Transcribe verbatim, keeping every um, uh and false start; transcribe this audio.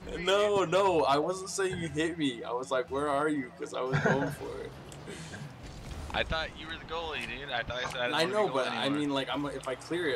No, no, I wasn't saying you hit me. I was like, where are you? Because I was going for it. I thought you were the goalie, dude. I thought I said I, I know, but anymore. I mean, like, I'm if I clear it.